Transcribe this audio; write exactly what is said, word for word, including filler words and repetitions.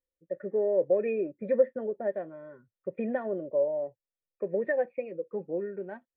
진짜 그거 머리 뒤집어 쓰는 것도 하잖아. 그 빛 나오는 거. 그 모자 같이 생긴 거 그거 모르나?